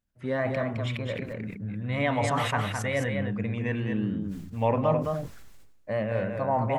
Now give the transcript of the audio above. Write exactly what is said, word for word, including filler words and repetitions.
فيها كام مشكلة، إن هي مصحة نفسيا للمجرمين المرضى. آه، طبعا